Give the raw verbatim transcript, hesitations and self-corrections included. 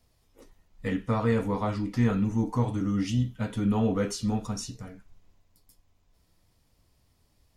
Elle paraît avoir ajouté un nouveau corps de logis attenant au bâtiment principal.